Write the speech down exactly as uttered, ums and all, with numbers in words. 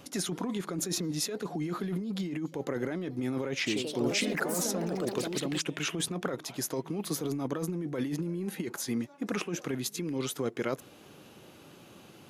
Эти супруги в конце семидесятых уехали в Нигерию по программе обмена врачей. Получили колоссальный опыт, потому что пришлось на практике столкнуться с разнообразными болезнями и инфекциями, и пришлось провести множество операций.